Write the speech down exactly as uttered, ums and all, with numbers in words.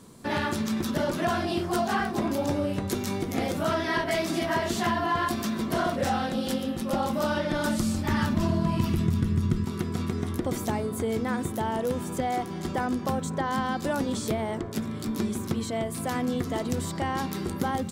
Do broni, chłopaku mój, lecz wolna będzie Warszawa. Do broni, po wolność na bój. Powstańcy na Starówce, tam poczta broni się i spisze sanitariuszka.